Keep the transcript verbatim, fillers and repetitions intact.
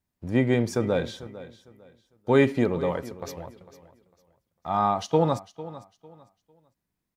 Двигаемся дальше. По эфиру давайте посмотрим. А что у нас?